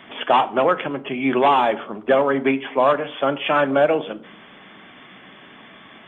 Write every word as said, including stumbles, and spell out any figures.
Scott Miller coming to you live from Delray Beach, Florida, Sunshine Meadows, and